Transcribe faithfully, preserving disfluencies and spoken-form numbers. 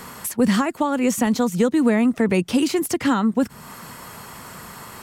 With high-quality essentials you'll be wearing for vacations to come with